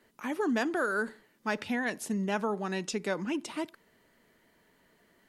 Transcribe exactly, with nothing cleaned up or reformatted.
I remember my parents never wanted to go. My dad